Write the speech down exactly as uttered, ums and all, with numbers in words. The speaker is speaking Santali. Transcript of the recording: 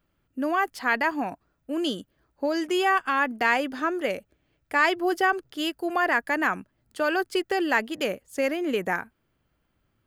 ᱱᱚᱶᱟ ᱪᱷᱟᱰᱟ ᱦᱚᱸ ᱩᱱᱤ ᱦᱚᱞᱫᱤᱭᱟ ᱟᱨ ᱰᱟᱭᱵᱷᱟᱢ ᱨᱮ ᱠᱟᱭᱣᱳᱡᱟᱢ ᱠᱮᱹ ᱠᱩᱢᱟᱨ ᱟᱠᱟᱱᱟᱢ ᱪᱚᱞᱚᱛ ᱪᱤᱛᱟᱹᱨ ᱞᱟᱹᱜᱤᱫ ᱮ ᱥᱮᱨᱮᱧ ᱞᱮᱫᱟ ᱾